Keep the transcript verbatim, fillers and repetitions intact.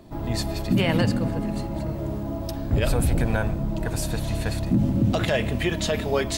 Use fifty fifty. Yeah, let's go for the fifty fifty. Yeah. So if you can um, give us fifty fifty. OK, computer take away